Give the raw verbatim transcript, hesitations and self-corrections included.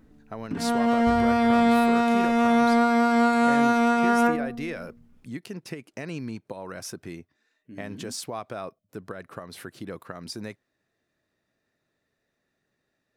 I wanted to swap out the breadcrumbs for keto crumbs. And here's the idea. You can take any meatball recipe mm-hmm. and just swap out the breadcrumbs for keto crumbs. And they